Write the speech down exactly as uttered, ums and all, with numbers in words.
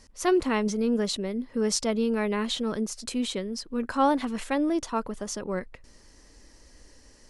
Sometimes an Englishman who is studying our national institutions would call and have a friendly talk with us at work.